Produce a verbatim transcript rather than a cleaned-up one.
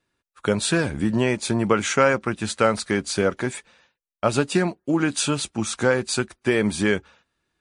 В конце виднеется небольшая протестантская церковь, а затем улица спускается к Темзе,